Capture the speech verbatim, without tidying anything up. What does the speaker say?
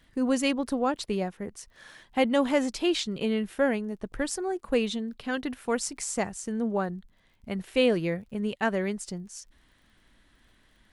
who was able to watch the efforts, had no hesitation in inferring that the personal equation counted for success in the one and failure in the other instance.